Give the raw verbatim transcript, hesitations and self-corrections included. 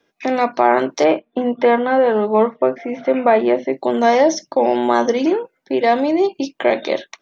En la parte interna del golfo existen bahías secundarias como Madryn, Pirámide y Cracker.